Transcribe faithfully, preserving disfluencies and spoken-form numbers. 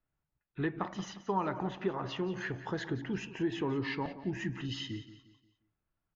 Les participants à la conspiration furent presque tous tués sur le champ ou suppliciés.